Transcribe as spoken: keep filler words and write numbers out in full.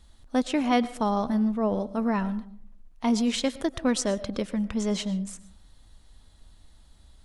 Let your head fall and roll around as you shift the torso to different positions.